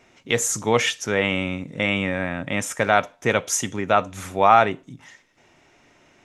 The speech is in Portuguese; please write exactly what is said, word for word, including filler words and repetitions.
esse gosto em, em, eh, em se calhar ter a possibilidade de voar e,